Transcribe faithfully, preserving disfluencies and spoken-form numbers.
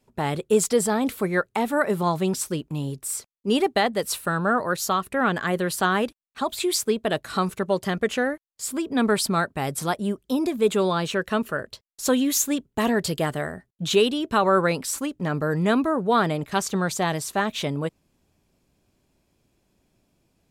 bed is designed for your ever-evolving sleep needs. Need a bed that's firmer or softer on either side? Helps you sleep at a comfortable temperature? Sleep Number smart beds let you individualize your comfort, so you sleep better together. J D Power ranks Sleep Number number one in customer satisfaction with